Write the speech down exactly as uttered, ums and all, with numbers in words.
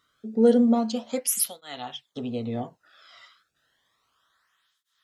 Bunların bence hepsi sona erer gibi geliyor.